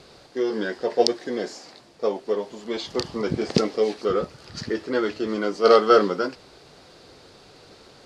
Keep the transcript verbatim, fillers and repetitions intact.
görmeyen kapalı kümes tavuklar otuz beş kırk günde kesilen tavuklara etine ve kemiğine zarar vermeden